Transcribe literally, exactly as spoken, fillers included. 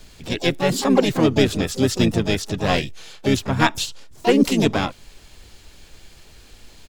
If there's somebody from a business listening to this today who's perhaps thinking about